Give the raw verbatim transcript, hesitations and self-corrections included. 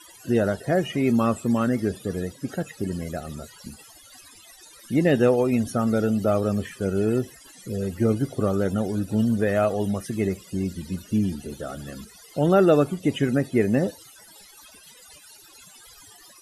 duyarak her şeyi masumane göstererek birkaç kelimeyle anlattım. Yine de o insanların davranışları e, görgü kurallarına uygun veya olması gerektiği gibi değil dedi annem. Onlarla vakit geçirmek yerine